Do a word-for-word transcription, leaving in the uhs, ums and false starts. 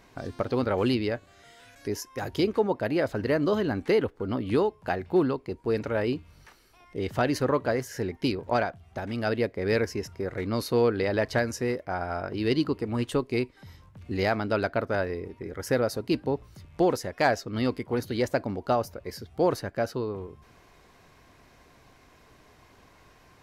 el partido contra Bolivia. Entonces, ¿a quién convocaría? Saldrían dos delanteros, pues, ¿no? Yo calculo que puede entrar ahí eh, Faris o Roca de ese selectivo. Ahora, también habría que ver si es que Reynoso le da la chance a Iberico, que hemos dicho que le ha mandado la carta de, de reserva a su equipo, por si acaso. No digo que con esto ya está convocado, eso es por si acaso